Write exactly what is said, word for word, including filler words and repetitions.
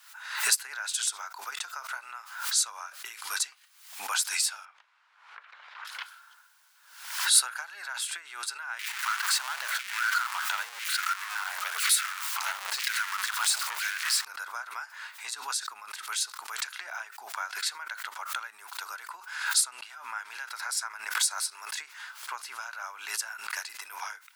यस्तै राष्ट्रसभाको बैठक अपराह्न सवा एक बजे बस्दैछ। सरकारले राष्ट्रिय योजना आयोगको उपाध्यक्षमा डाक्टर गुणाकर भट्टलाई नियुक्त गर्ने निर्णय गरेको छ। प्रधानमन्त्री तथा मन्त्री परिषदको कार्यालय सिंहदरबारमा हिजो बसेको मन्त्री परिषदको बैठकले आयोगको उपाध्यक्षमा डाक्टर भट्टलाई नियुक्त गरेको संघीय मामिला तथा सामान्य प्रशासन मन्त्री प्रतिभा रावलले जानकारी दिनुभयो।